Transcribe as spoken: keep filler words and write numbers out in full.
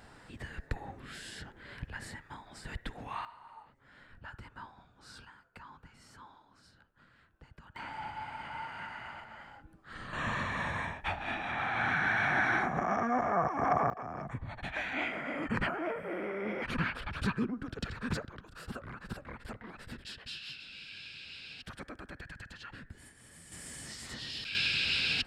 Il te pousse la sémence de toi, la démence, l'incandescence des tonnerres.